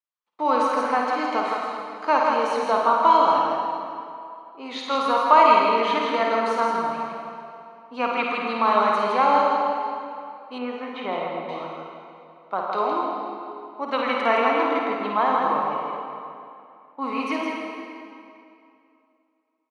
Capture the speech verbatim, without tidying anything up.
В поисках ответов, как я сюда попала и что за парень лежит рядом со мной. Я приподнимаю одеяло и изучаю его. Потом удовлетворенно приподнимаю брови. Увиден?